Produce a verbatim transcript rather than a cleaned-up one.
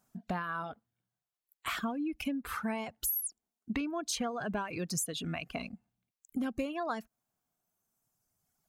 about how you can perhaps be more chill about your decision making. Now, being a life